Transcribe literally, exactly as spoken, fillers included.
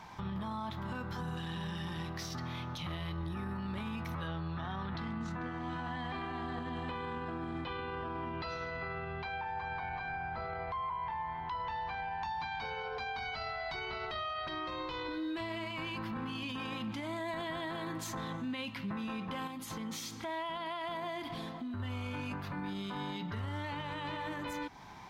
I'm not perplexed. Can you make the mountains dance? Make me dance, make me dance instead. Make me dance.